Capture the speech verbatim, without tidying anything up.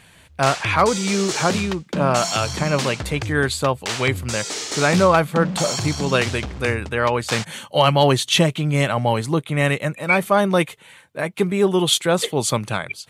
Uh, how do you how do you uh, uh, kind of like take yourself away from there? Because I know I've heard t- people like they they're they're always saying, "Oh, I'm always checking it, I'm always looking at it," and and I find like that can be a little stressful sometimes.